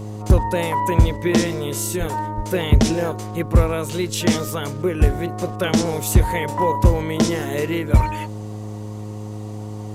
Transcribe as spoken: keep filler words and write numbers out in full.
Кто тает и не перенесен, тает лед, и про различия забыли. Ведь потому у всех айпота, у меня и ривер.